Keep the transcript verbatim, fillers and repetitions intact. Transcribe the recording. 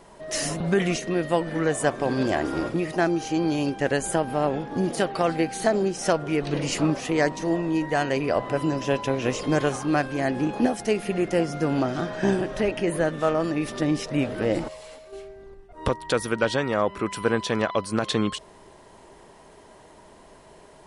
Byliśmy w ogóle zapomniani. Nikt nami się nie interesował, nic cokolwiek. Sami sobie byliśmy przyjaciółmi, dalej o pewnych rzeczach żeśmy rozmawiali. No w tej chwili to jest duma. Człowiek jest zadowolony i szczęśliwy. Podczas wydarzenia oprócz wręczenia odznaczeń i